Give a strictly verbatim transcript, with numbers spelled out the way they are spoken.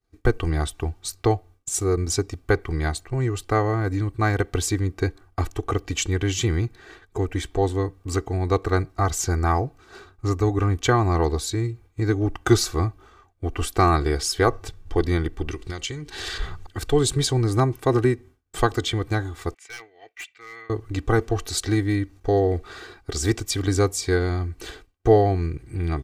пето място, сто седемдесет и пето място и остава един от най-репресивните автократични режими, който използва законодателен арсенал, за да ограничава народа си и да го откъсва от останалия свят по един или по друг начин. В този смисъл не знам това дали факта, че имат някаква цел обща, ги прави по-щастливи, по-развита цивилизация, по,